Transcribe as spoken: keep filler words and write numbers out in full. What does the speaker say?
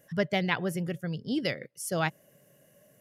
But then that wasn't good for me either. So I